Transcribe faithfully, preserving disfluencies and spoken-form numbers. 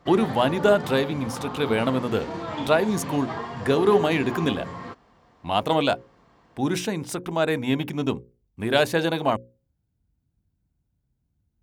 ഒരു വനിതാ ഡ്രൈവിംഗ് ഇൻസ്ട്രക്ടറെ വേണമെന്നത് ഡ്രൈവിംഗ് സ്കൂൾ ഗൗരവമായി എടുക്കുന്നില്ല. മാത്രമല്ല, പുരുഷ ഇൻസ്ട്രക്ടർമാരെ നിയമിക്കുന്നതും നിരാശാജനകമാണ്.